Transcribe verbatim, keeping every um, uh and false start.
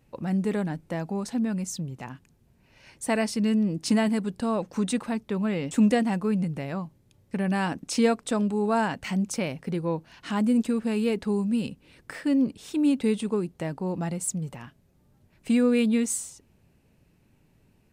만들어놨다고 설명했습니다. 사라 씨는 지난해부터 구직 활동을 중단하고 있는데요. 그러나 지역 정부와 단체 그리고 한인교회의 도움이 큰 힘이 돼주고 있다고 말했습니다. 브이오에이 뉴스